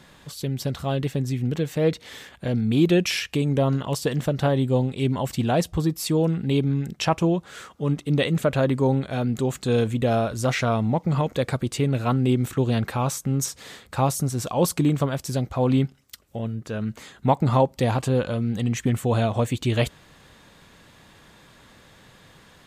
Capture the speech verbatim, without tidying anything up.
aus dem zentralen defensiven Mittelfeld. Äh, Medic ging dann aus der Innenverteidigung eben auf die Leistposition neben Chatto und in der Innenverteidigung ähm, durfte wieder Sascha Mockenhaupt, der Kapitän, ran neben Florian Carstens. Carstens ist ausgeliehen vom F C Sankt Pauli und ähm, Mockenhaupt, der hatte ähm, in den Spielen vorher häufig die rechte